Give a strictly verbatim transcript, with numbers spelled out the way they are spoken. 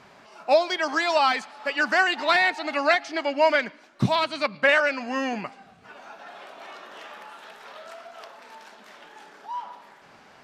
only to realize that your very glance in the direction of a woman causes a barren womb.